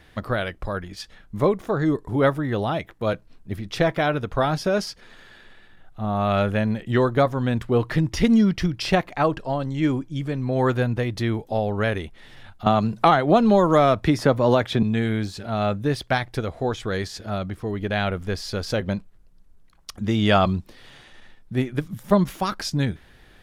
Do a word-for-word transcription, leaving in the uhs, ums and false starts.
Democratic parties. Vote for who, whoever you like, but if you check out of the process, uh, then your government will continue to check out on you even more than they do already. Um, all right, one more uh, piece of election news. Uh, this back to the horse race uh, before we get out of this uh, segment. The, um, the the from Fox News.